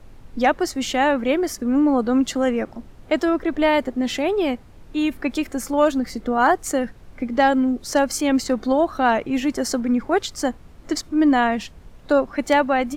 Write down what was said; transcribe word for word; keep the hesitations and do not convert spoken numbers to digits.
Я посвящаю время своему молодому человеку. Это укрепляет отношения, и в каких-то сложных ситуациях, когда ну совсем все плохо и жить особо не хочется, ты вспоминаешь, что хотя бы один